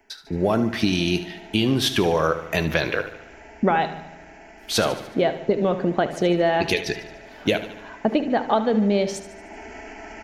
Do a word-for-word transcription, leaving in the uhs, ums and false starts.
one P in-store and vendor. Right. So. Yeah, a bit more complexity there. It gets it. Yep. I think the other myth